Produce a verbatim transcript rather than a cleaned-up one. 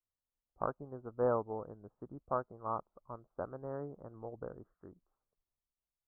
Parking is available in the city parking lots on Seminary and Mulberry Streets.